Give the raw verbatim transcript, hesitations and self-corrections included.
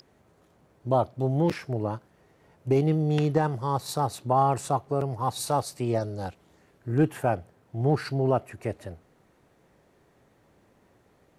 Bak bu muş mu la? Benim midem hassas, bağırsaklarım hassas diyenler lütfen muş mula tüketin.